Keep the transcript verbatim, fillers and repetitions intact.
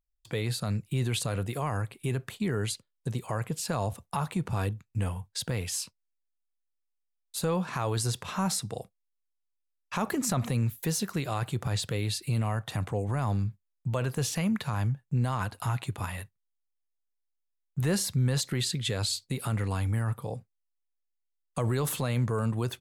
space on either side of the arc, it appears that the arc itself occupied no space. So how is this possible? How can something physically occupy space in our temporal realm, but at the same time not occupy it? This mystery suggests the underlying miracle. A real flame burned with